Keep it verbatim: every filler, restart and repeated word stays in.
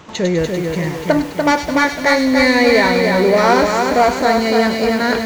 Coyotika. Tempat makannya yang luas, rasanya yang enak,